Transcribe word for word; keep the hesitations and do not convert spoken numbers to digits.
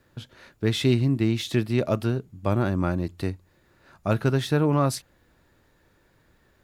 ve şeyhin değiştirdiği adı bana emanetti. Arkadaşları onu asker